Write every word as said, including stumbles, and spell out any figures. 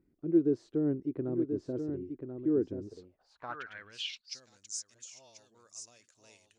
Under this stern economic this necessity, stern economic Puritans, necessity. Scotch-Irish, Germans, and all were alike laid